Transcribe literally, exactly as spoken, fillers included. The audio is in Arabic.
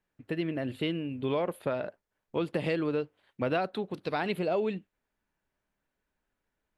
ابتدي من ألفين دولار، فقلت حلو ده. بدأته كنت بعاني في الأول.